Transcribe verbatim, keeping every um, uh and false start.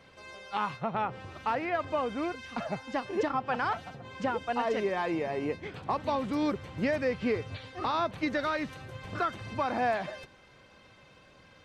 आइए अब्बा हुजूर। जहाँ पना जहाँ पना आइए आइए आइए अब्बा हुजूर, ये देखिए आपकी जगह इस तख्त पर है।